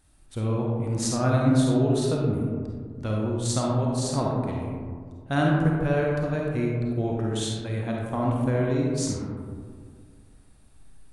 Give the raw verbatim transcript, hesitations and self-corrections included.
So in silence all submit, though somewhat sulkily, and prepare to vacate quarters they had found fairly snug.